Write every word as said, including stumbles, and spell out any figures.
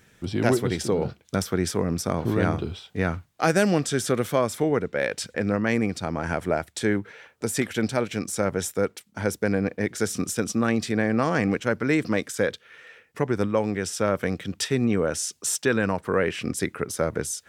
That's what he saw. That? That's what he saw himself. Horrendous. Yeah. yeah. I then want to sort of fast forward a bit in the remaining time I have left to the Secret Intelligence Service that has been in existence since nineteen oh nine, which I believe makes it probably the longest serving, continuous, still in operation Secret Service